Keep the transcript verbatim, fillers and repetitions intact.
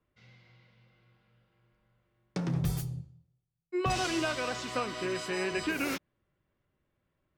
学びながら資産形成できる